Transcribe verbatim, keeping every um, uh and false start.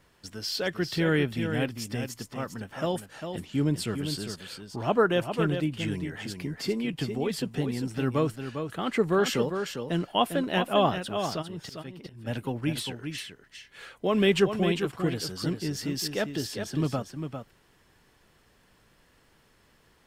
The Secretary of the United States Department of Health and Human Services, Robert F. Kennedy Junior has continued to voice opinions that are both controversial and often at odds with scientific and medical research. One major point of criticism is his skepticism about